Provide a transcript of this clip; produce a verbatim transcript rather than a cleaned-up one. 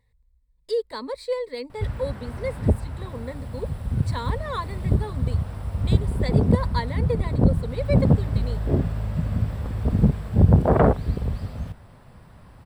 ఈ commercial rental ఓ business డిస్ట్రిక్ట్లో ఉన్నందుకు చాలా ఆనందంగా ఉంది. నేను సరిగ్గా అలాంటి దాని కోసమే వెతుకుతుంటిని.